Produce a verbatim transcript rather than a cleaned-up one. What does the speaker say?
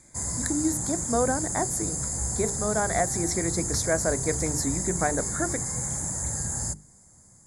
You can use gift mode on Etsy. Gift mode on Etsy is here to take the stress out of gifting so you can find the perfect